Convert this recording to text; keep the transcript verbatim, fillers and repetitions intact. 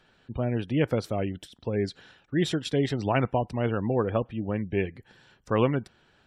Planners, D F S value plays, research stations, lineup optimizer, and more to help you win big. For a limited